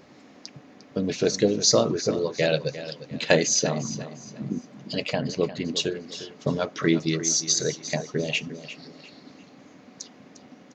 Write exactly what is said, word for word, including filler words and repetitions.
when we first go to the site, we've got to log out of it in case um, an account is logged into from our previous select account creation.